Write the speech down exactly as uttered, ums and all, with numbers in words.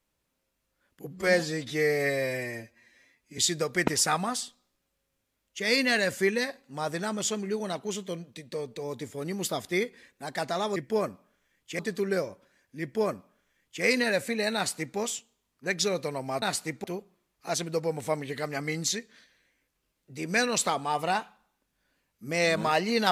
που παίζει και η συντοπίτησά μας. Και είναι ρε φίλε, μα δυνάμαι σώμη λίγο να ακούσω το, το, το, το, τη φωνή μου στα αυτή, να καταλάβω. Λοιπόν, και τι του λέω. Λοιπόν, και είναι ρε φίλε ένας τύπος, δεν ξέρω το όνομά του, ένας τύπος του, άσε μην το πω μου φάμε και κάμια μήνυση, ντυμένος στα μαύρα, με mm. μαλλί να